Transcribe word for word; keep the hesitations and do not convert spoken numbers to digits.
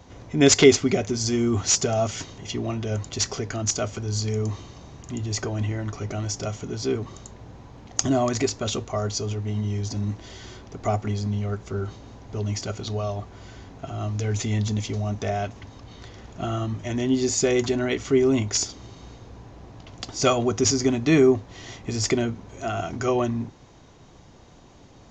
In this case, we got the zoo stuff. If you wanted to just click on stuff for the zoo, you just go in here and click on the stuff for the zoo. And I always get special parts. Those are being used in the properties in New York for building stuff as well. Um, there's the engine if you want that. Um, and then you just say generate free links. So what this is going to do is it's going to uh, go and